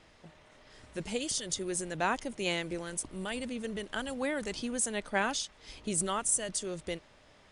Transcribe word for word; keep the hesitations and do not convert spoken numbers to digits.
The patient who was in the back of the ambulance might have even been unaware that he was in a crash. He's not said to have been